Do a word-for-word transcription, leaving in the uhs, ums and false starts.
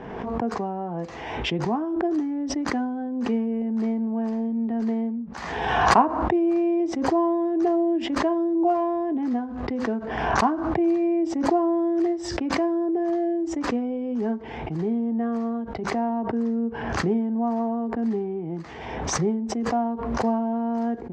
Pagwad, Shigwagam is a gun, Gimin Wendamin, Happy Ziguano, Shigangwan, and Optico, Happy Ziguan is Gigama, Zigayang, and in Atikabu, Min Wagamin, Since Pagwad.